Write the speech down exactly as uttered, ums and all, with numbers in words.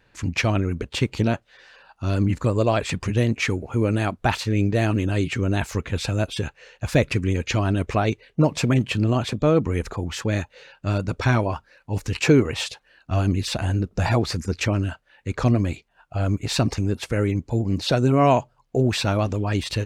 from China in particular. Um, you've got the likes of Prudential, who are now battling down in Asia and Africa, so that's a, effectively a China play. Not to mention the likes of Burberry, of course, where uh, the power of the tourist um, is, and the health of the China economy um, is something that's very important. So there are also other ways to,